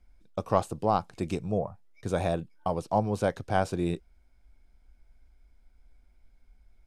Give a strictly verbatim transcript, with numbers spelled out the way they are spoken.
across the block to get more because I had I was almost at capacity